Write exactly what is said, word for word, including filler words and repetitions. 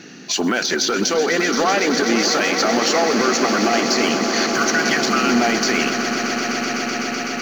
So message. And so in his writing to these saints, I'm going to start with verse number nineteen. First Corinthians nine nineteen.